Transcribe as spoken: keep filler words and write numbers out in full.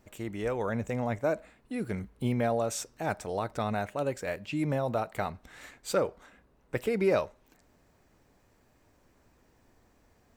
K B O or anything like that, you can email us at lockedonathletics at gmail dot com. So, the K B O.